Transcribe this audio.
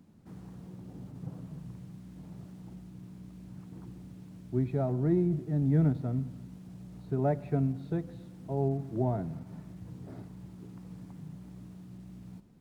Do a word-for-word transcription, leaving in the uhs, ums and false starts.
We shall read in unison selection six oh one.